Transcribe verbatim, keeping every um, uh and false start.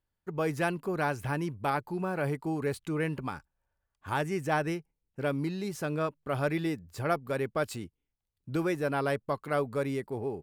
अजरबैजानको राजधानी बाकुमा रहेको रेस्टुरेन्टमा हाजिजादे र मिल्लीसँग प्रहरीले झडप गरेपछि दुवैजनालाई पक्राउ गरिएको हो।